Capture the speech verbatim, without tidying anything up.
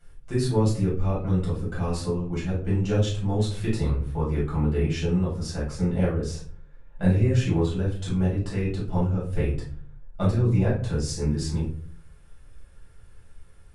This was the apartment of the castle which had been judged most fitting for the accommodation of the Saxon heiress, and here she was left to meditate upon her fate, until the actors in this new